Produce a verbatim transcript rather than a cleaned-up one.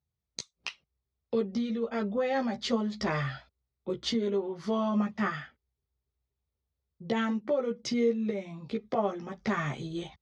Odilo agweya macol tar ocelo obwo matar dan polo tye leng ki pol matar iye.